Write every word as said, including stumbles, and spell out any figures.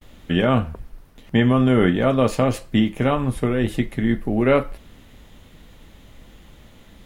Ja, vi må nøye disse spikrene så det ikke kryper ordet.